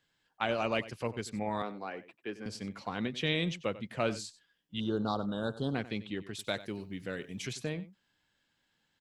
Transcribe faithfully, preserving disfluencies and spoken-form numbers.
I, I like to focus more on like business and climate change, but because you're not American, I think your perspective will be very interesting.